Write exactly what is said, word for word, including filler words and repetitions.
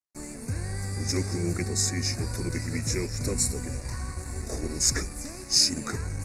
侮辱を受けた生死の取るべき道は二つだけだ。殺すか死ぬか。